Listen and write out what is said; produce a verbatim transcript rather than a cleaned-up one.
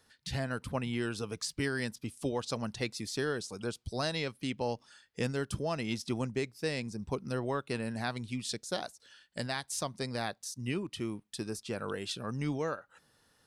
ten or twenty years of experience before someone takes you seriously. There's plenty of people in their twenties doing big things and putting their work in and having huge success. And that's something that's new to, to this generation or newer.